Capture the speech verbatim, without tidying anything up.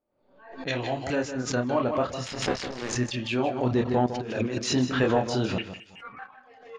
Elle remplace notamment la participation des étudiants aux dépenses de la médecine préventive.